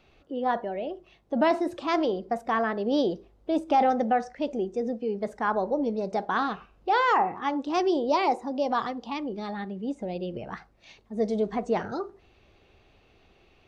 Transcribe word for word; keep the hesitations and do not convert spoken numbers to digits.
He got your the bus is coming, Pascal and me. Please get on the bus quickly. Just be Pascal, go me at Japa. Yeah, I'm coming. Yes, okay, but I'm coming. Alani, so ready, baby. As I do Patiao.